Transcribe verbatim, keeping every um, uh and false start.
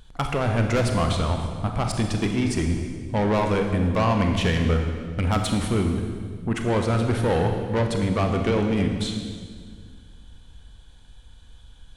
After I had dressed myself, I passed into the eating, or rather embalming chamber, and had some food, which was, as before, brought to me by the girl mutes.